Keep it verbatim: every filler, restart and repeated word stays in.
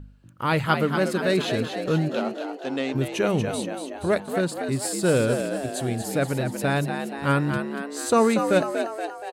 I have I a have reservation, reservation under the name of Jones. Jones. Breakfast is served between seven and ten, and sorry for